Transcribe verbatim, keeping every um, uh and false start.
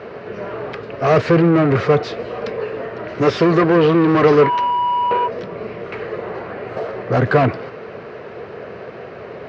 Aferin lan Rıfat. Nasıldı bu uzun numaralar? Berkan.